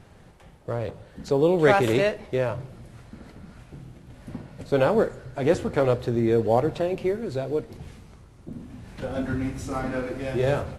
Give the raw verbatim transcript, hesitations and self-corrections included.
Right. It's a little rickety. Trust it. Yeah. So now we're, I guess we're coming up to the uh, water tank here. Is that what? The underneath side of it, yeah. Yeah.